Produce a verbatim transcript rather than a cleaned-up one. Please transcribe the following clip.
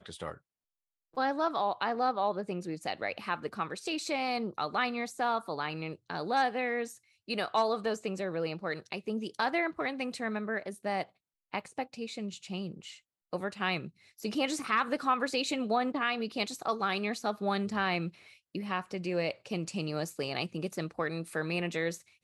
to start? Well, I love all, I love all the things we've said, right? Have the conversation, align yourself, align uh, others, you know, all of those things are really important. I think the other important thing to remember is that expectations change over time. So you can't just have the conversation one time. You can't just align yourself one time. You have to do it continuously. And I think it's important for managers